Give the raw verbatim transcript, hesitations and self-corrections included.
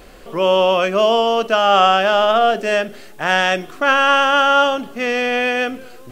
royal diadem and crowned him